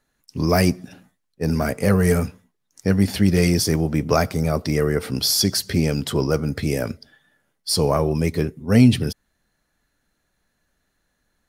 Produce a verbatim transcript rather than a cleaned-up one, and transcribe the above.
light in my area. Every three days, they will be blacking out the area from six p m to eleven p m So I will make arrangements